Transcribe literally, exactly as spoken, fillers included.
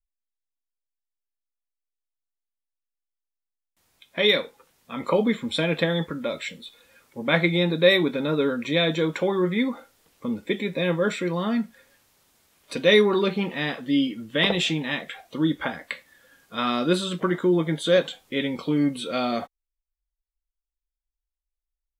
Hey yo, I'm Colby from Sanitarium Productions. We're back again today with another G I Joe toy review from the fiftieth anniversary line. Today we're looking at the Vanishing Act three pack. Uh, this is a pretty cool looking set. It includes uh,